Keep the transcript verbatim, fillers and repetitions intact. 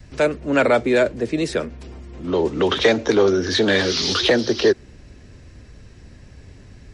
Una rápida definición. Lo, lo urgente, las decisiones urgentes que